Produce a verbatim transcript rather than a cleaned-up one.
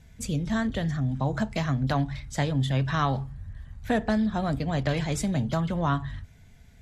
淺灘進行補給嘅行動，使用水炮。菲律賓海岸警衛隊喺聲明當中話，